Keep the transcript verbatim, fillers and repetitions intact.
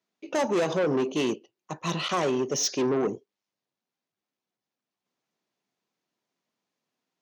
Gofio hwn i gyd a parhau i ddysgu mwy.